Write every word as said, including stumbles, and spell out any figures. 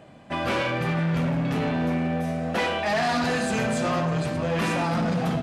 And it's the toughest place I've